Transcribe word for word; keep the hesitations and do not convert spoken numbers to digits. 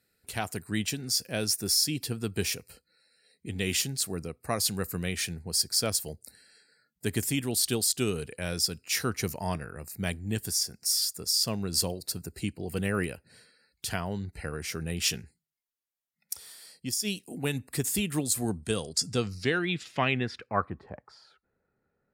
Catholic regions as the seat of the bishop. In nations where the Protestant Reformation was successful, the cathedral still stood as a church of honor, of magnificence, the sum result of the people of an area, town, parish, or nation. You see, when cathedrals were built, the very finest architects